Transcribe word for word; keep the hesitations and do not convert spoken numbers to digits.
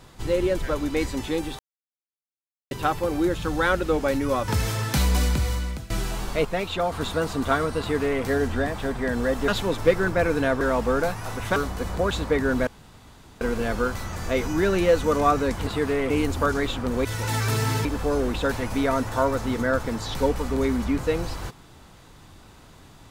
Canadians, but we made some changes. A tough one. We are surrounded though by new officers. Hey, thanks y'all for spending some time with us here today at Heritage Ranch out here in Red Deer. The festival's bigger and better than ever, Alberta. The, the course is bigger and better, better than ever. Hey, it really is what a lot of the kids here today, Canadian Spartan racers have been waiting for, where we start to be on par with the American scope of the way we do things.